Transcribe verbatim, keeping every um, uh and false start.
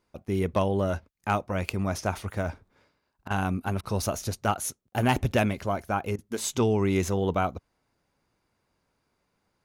the Ebola outbreak in West Africa. Um, and of course, that's just, that's an epidemic like that. It, the story is all about the